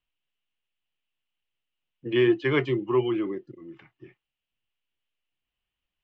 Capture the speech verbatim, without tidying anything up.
예, 제가 지금 물어보려고 했던 겁니다. 예.